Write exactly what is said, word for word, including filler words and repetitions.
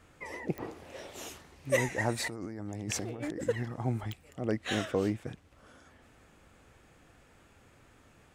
You look absolutely amazing. Look at you. Oh my god, I can't believe it.